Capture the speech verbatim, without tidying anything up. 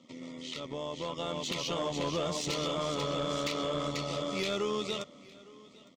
شباب غم چشامو بستن یه روز